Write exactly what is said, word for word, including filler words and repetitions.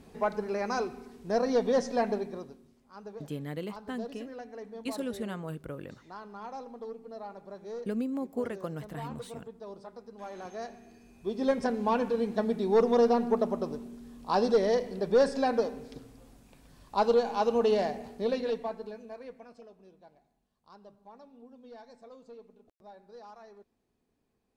Llenar el estanque y solucionamos el problema. Lo mismo ocurre con nuestras emociones. Vigilance and Monitoring Committee ஒரு முறை தான் கூட்டப்பட்டது. அதிலே இந்த wasteland அது அதனுடைய நிலைகளை பார்த்துட்டு நிறைய பணம் செலவு பண்ணியிருக்காங்க. அந்த பணம் முழுமையாக செலவு செய்யப்பட்டிருக்கிறதா என்பதை ஆராய